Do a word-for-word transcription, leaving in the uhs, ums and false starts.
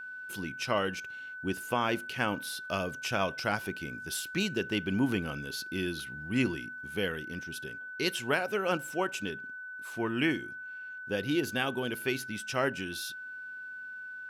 charged with five counts of child trafficking. The speed that they've been moving on this is really very interesting. It's rather unfortunate for Liu that he is now going to face these charges